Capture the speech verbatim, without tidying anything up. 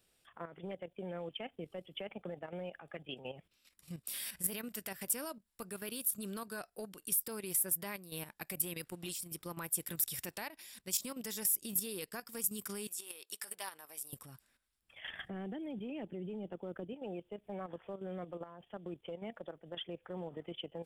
принять активное участие и стать участниками данной академии. Зарема Тата, хотела поговорить немного об истории создания Академии публичной дипломатии крымских татар. Начнем даже с идеи. Как возникла идея и когда она возникла? Данная идея о проведении такой академии, естественно, обусловлена была событиями, которые произошли в Крыму в две тысячи